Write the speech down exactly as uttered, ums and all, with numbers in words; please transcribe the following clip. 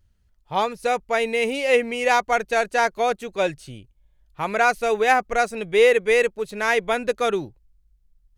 हमसभ पहिनेहि एहि मीरा पर चर्चा कऽ चुकल छी! हमरासँ उएह प्रश्न बेर बेर पूछनाइ बन्द करू।